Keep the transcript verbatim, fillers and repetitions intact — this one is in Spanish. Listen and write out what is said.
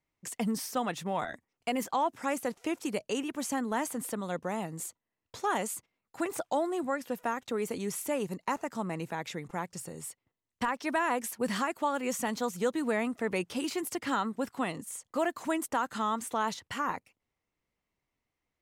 and so much more. And is all priced at fifty to eighty percent less than similar brands. Plus, Quince only works with factories that use safe and ethical manufacturing practices. Pack your bags with high-quality essentials you'll be wearing for vacations to come with Quince. Go to quince.com slash pack